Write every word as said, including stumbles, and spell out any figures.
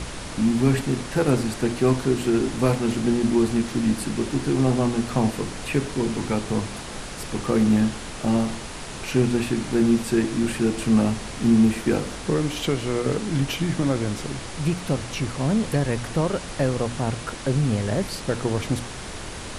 I właśnie teraz jest taki okres, że ważne, żeby nie było znieczulicy, bo tutaj u nas mamy komfort, ciepło, bogato, spokojnie, a przyjeżdża się w granicę i już się zaczyna inny świat. Powiem szczerze, liczyliśmy na więcej. Wiktor Cichoń, dyrektor Europark Mielec. Jako właśnie